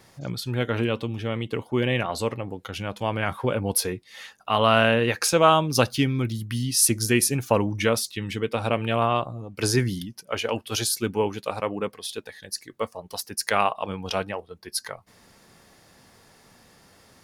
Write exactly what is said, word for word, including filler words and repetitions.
Já myslím, že každý na to můžeme mít trochu jiný názor, nebo každý na to máme nějakou emoci, ale jak se vám zatím líbí Six Days in Fallujah s tím, že by ta hra měla brzy vyjít a že autoři slibujou, že ta hra bude prostě technicky úplně fantastická a mimořádně autentická?